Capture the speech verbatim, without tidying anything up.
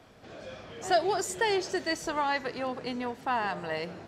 So what stage did this arrive at your in your family?